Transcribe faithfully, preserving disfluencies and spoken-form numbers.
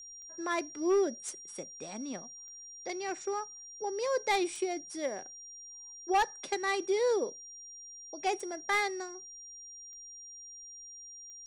My boots, said Daniel. Daniel 说，我没有带靴子。What can I do? 我该怎么办呢